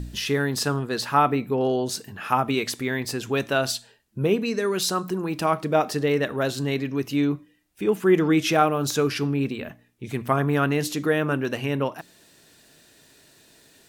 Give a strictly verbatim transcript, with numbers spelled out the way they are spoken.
sharing some of his hobby goals and hobby experiences with us. Maybe there was something we talked about today that resonated with you. Feel free to reach out on social media. You can find me on Instagram under the handle